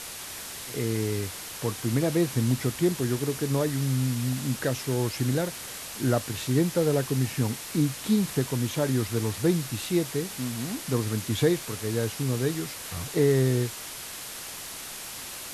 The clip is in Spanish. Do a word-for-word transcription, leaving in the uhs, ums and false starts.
eh, por primera vez en mucho tiempo, yo creo que no hay un, un caso similar, la presidenta de la comisión y quince comisarios de los veintisiete, uh-huh. de los veintiséis, porque ella es uno de ellos, uh-huh. eh,